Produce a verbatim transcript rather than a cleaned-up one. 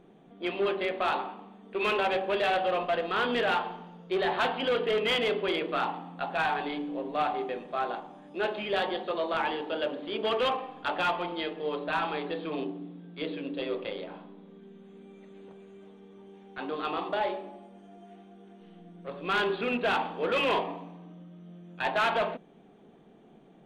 imo te fa tumanda be kole ala doron bari mamira ila hakilo te nene ko yefa aka ani wallahi bem fala ngakila sallallahu alaihi wasallam sibodo aka fonye ko sama ite sun yesun tayo kayya andong amambai Uthman sunta olumo atata